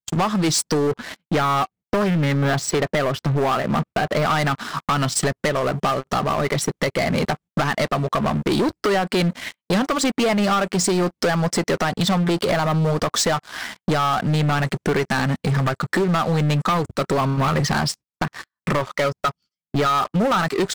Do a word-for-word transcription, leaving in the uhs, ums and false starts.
vahvistuu ja toimii myös siitä pelosta huolimatta, että ei aina anna sille pelolle valtaa, vaan oikeasti tekee niitä vähän epämukavampia juttujakin. Ihan tommosia pieniä arkisia juttuja, mutta sitten jotain isompiakin elämänmuutoksia. Ja niin me ainakin pyritään ihan vaikka kylmäuinnin kautta tuomaan lisää sitä rohkeutta. Ja mulla ainakin yksi